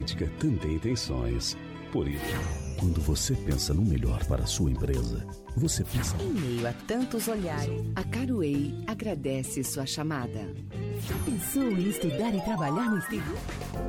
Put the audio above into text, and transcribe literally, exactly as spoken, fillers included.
política também tem sonhos. Por isso, quando você pensa no melhor para a sua empresa, você pensa... Em meio a tantos olhares, a Caruei agradece sua chamada. Pensou em estudar e trabalhar no exterior?